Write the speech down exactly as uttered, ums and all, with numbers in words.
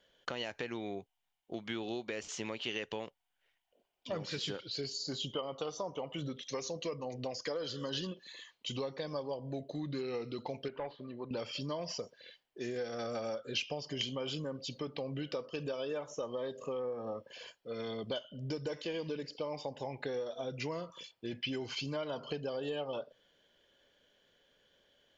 quand il appelle au, au bureau, ben, c'est moi qui réponds. Ouais, c'est, super, c'est, c'est super intéressant. Puis en plus, de toute façon, toi, dans, dans ce cas-là, j'imagine, tu dois quand même avoir beaucoup de, de compétences au niveau de la finance. Et, euh, et je pense que j'imagine un petit peu ton but après derrière, ça va être euh, euh, bah, de, d'acquérir de l'expérience en tant qu'adjoint. Et puis au final, après derrière,